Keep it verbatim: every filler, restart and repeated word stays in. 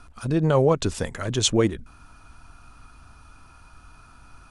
I didn't know what to think. I just waited.